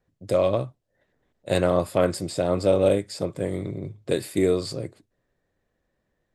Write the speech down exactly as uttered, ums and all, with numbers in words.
DAW, and I'll find some sounds I like, something that feels like